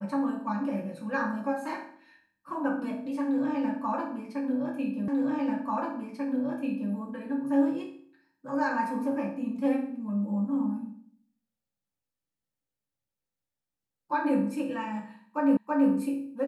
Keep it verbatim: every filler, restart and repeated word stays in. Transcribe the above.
trong một quán kể cả chú làm với concept không đặc biệt đi chăng nữa hay là có đặc biệt chăng nữa thì cái nữa hay là có đặc biệt chăng nữa thì cái vốn đấy nó cũng sẽ hơi ít. Rõ ràng là chúng sẽ phải tìm thêm nguồn vốn rồi. Quan điểm của chị là quan điểm quan điểm của chị với